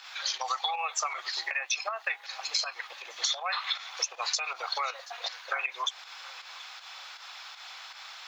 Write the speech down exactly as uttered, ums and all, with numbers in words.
Новый год, самые такие горячие даты, они сами хотели бусовать, потому что там цены доходят крайне грустно.